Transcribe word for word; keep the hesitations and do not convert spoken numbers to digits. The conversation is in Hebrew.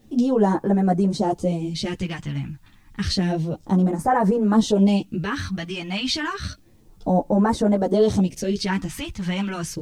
הגיעו לממדים שאת, שאת הגעת אליהם. עכשיו, אני מנסה להבין מה שונה בך, ב-די אן איי שלך, או, או מה שונה בדרך המקצועית שאת עשית, והם לא עשו.